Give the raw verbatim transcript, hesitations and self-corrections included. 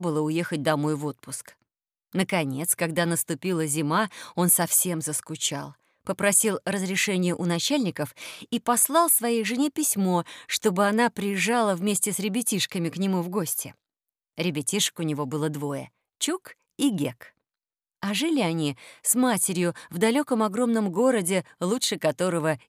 было уехать домой в отпуск. Наконец, когда наступила зима, он совсем заскучал, попросил разрешения у начальников и послал своей жене письмо, чтобы она приезжала вместе с ребятишками к нему в гости. Ребятишек у него было двое — Чук и Гек. А жили они с матерью в далеком огромном городе, лучше которого